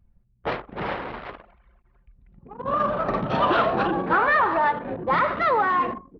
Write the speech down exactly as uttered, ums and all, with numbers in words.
All right, that's the way.